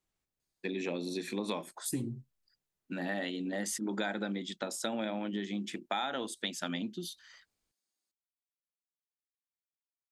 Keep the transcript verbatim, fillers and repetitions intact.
religiosos e filosóficos. Sim. Né? E nesse lugar da meditação é onde a gente para os pensamentos